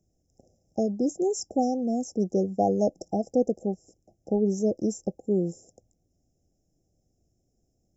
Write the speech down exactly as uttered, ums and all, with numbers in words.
A business plan must be developed after the proposal is approved.